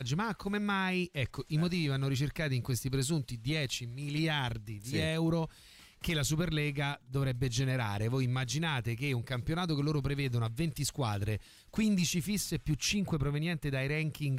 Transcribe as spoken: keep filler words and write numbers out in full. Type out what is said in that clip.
Ma come mai? Ecco, i motivi vanno ricercati in questi presunti dieci miliardi di sì. euro che la Superlega dovrebbe generare. Voi immaginate che un campionato che loro prevedono a venti squadre, quindici fisse più cinque provenienti dai ranking